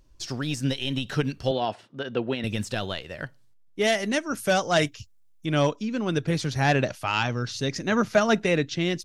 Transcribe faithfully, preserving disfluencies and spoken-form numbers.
reason that Indy couldn't pull off the, the win against L A there. Yeah, it never felt like, you know, even when the Pacers had it at five or six, it never felt like they had a chance